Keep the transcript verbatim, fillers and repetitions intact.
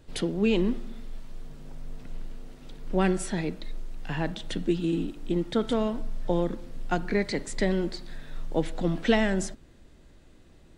To win, one side had to be in total or a great extent of compliance.